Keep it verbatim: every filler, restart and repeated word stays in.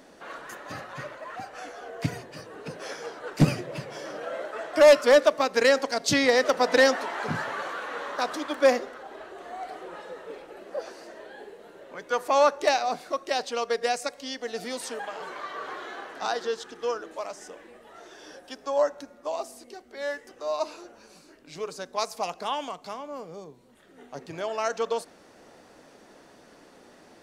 Cleito, entra pra dentro com a tia, entra pra dentro. Tá tudo bem. Ou então falou, ficou quieto, ele obedece aqui, ele viu sua irmã. Ai, gente, que dor no coração. Que dor, que, nossa, que aperto. Dor. Juro, você quase fala, calma, calma. Aqui não é um lar de odonto.